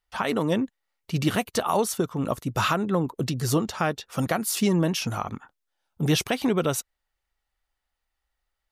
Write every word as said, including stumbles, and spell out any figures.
Entscheidungen, die direkte Auswirkungen auf die Behandlung und die Gesundheit von ganz vielen Menschen haben. Und wir sprechen über das